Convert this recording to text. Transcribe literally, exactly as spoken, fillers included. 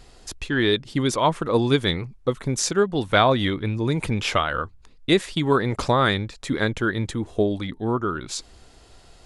this period, he was offered a living of considerable value in Lincolnshire, if he were inclined to enter into holy orders.